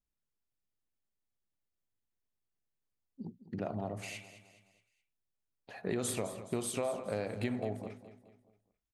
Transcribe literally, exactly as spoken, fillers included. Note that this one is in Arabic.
لا ما اعرفش. يسرا يسرا، آه، جيم اوفر.